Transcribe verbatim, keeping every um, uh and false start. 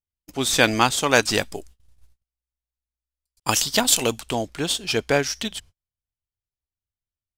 positionnement sur la diapo. En cliquant sur le bouton plus, je peux ajouter du